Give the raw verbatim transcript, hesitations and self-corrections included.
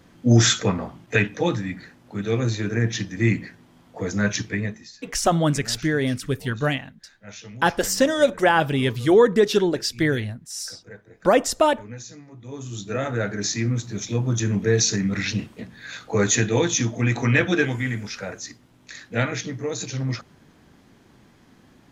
uspono, taj podvig koji dolazi od reči dvig, koja znači penjati se. Someone's experience with your brand. At the center of gravity of your digital experience, Brightspot unesemo dozu zdrave agresivnosti, oslobođenu besa i mržnje, koja će doći ukoliko ne budemo bili muškarci. Današnji prosječan muškarac